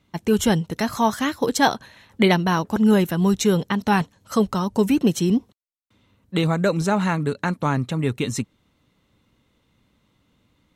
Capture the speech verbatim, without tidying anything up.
tiêu chuẩn từ các kho khác hỗ trợ để đảm bảo con người và môi trường an toàn, không có cô vít mười chín. Để hoạt động giao hàng được an toàn trong điều kiện dịch